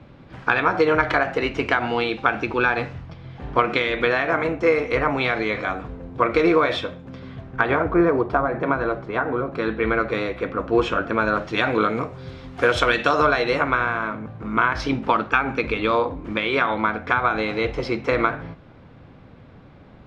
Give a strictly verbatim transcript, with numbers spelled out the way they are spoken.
Además tenía unas características muy particulares, porque verdaderamente era muy arriesgado. ¿Por qué digo eso? A Joan Cruise le gustaba el tema de los triángulos, que es el primero que, que propuso el tema de los triángulos, ¿no? Pero sobre todo la idea más, más importante que yo veía o marcaba de, de este sistema